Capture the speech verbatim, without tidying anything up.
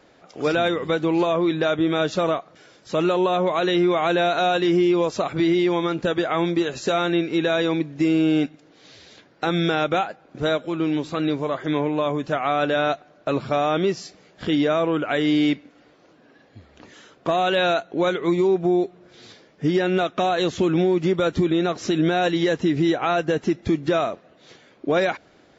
ولا يعبد الله إلا بما شرع. صلى الله عليه وعلى آله وصحبه ومن تبعهم بإحسان إلى يوم الدين. أما بعد، فيقول المصنف رحمه الله تعالى: الخامس خيار العيب. قال: والعيوب هي النقائص الموجبة لنقص المالية في عادة التجار،